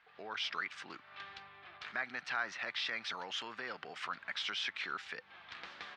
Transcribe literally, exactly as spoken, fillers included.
or straight flute. Magnetized hex shanks are also available for an extra secure fit.